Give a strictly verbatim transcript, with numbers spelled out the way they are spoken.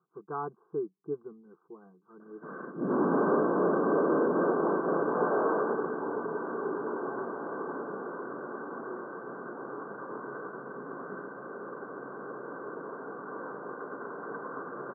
For God's sake, give them their flag, our neighbor.